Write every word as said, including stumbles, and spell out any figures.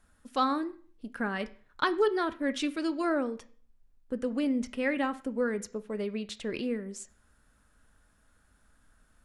"Fawn," he cried, "I would not hurt you for the world." But the wind carried off the words before they reached her ears.